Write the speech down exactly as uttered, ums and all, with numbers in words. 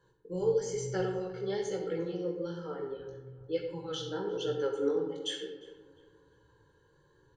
В голосі старого князя бриніло благання, якого Ждан уже давно не чув.